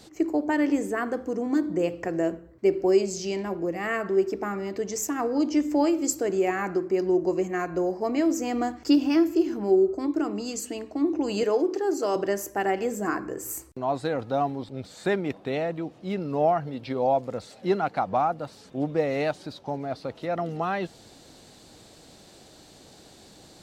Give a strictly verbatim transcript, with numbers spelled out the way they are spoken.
ficou paralisada por uma década. Depois de inaugurado, o equipamento de saúde foi vistoriado pelo governador Romeu Zema, que reafirmou o compromisso em concluir outras obras paralisadas. Nós herdamos um cemitério enorme de obras inacabadas. U B S como essa aqui eram mais